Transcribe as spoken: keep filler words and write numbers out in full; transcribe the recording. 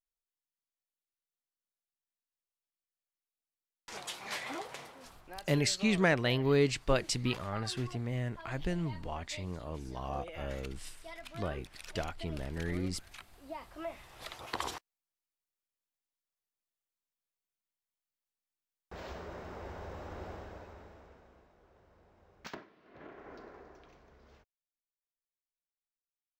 And excuse my language, but to be honest with you, man, I've been watching a lot of, like, documentaries. Yeah, come here.